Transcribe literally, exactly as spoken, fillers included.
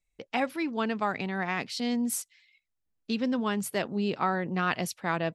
every one of our interactions, even the ones that we are not as proud of,